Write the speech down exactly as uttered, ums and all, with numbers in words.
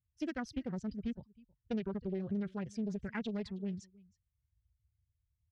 See that thou speak of us unto the people. Then they broke up the whale, and in their flight it seemed as if their agile legs were wings.